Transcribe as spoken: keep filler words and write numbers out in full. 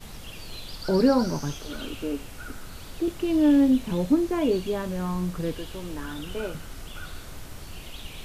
어려운 것 같아요. 이게 스피킹은 저 혼자 얘기하면 그래도 좀 나은데